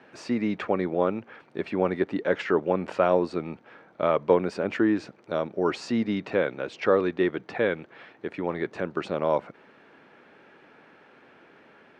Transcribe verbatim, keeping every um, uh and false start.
C D twenty-one if you want to get the extra one thousand uh, bonus entries, um, or C D ten, that's Charlie David ten, if you want to get ten percent off.